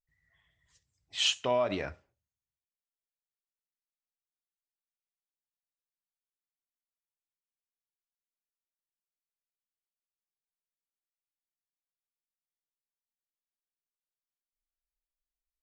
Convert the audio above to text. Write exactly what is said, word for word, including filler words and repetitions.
História.